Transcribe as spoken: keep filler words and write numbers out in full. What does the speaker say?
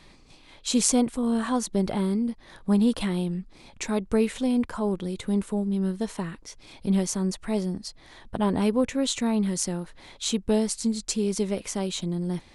She sent for her husband and, when he came, tried briefly and coldly to inform him of the fact in her son's presence, but unable to restrain herself, she burst into tears of vexation and left.